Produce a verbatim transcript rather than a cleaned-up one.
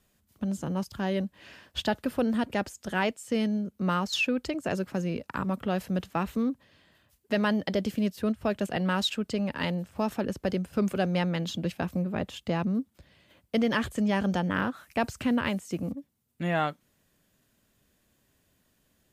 wenn es in Australien stattgefunden hat, gab es dreizehn Mass-Shootings, also quasi Amokläufe mit Waffen. Wenn man der Definition folgt, dass ein Mass-Shooting ein Vorfall ist, bei dem fünf oder mehr Menschen durch Waffengewalt sterben. In den achtzehn Jahren danach gab es keine einzigen. Ja.